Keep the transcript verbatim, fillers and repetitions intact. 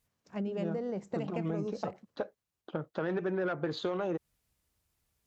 a nivel ya, del estrés totalmente. que produce. También depende de la persona y de